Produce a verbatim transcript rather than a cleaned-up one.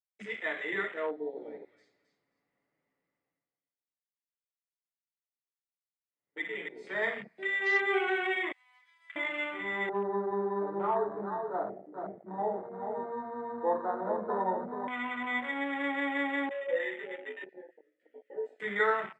and here elbow length. Beginning stand. Now, now that, that small, small, finger.